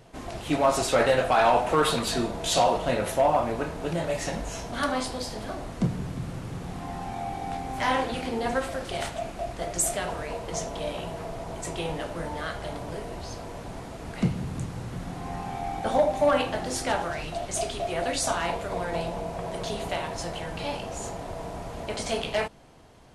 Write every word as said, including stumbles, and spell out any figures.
He wants us to identify all persons who saw the planet fall. I mean, wouldn't, wouldn't that make sense? Well, how am I supposed to know? Adam, you can never forget that discovery is a game. It's a game that we're not going to lose. Okay? The whole point of discovery is to keep the other side from learning the key facts of your case. You have to take every